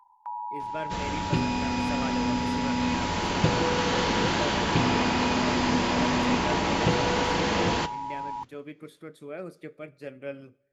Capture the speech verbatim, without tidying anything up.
इस बार मेरी पसंद का सवाल होगा, किसी बार नहीं इंडिया में जो भी कुछ कुछ हुआ है उसके ऊपर जनरल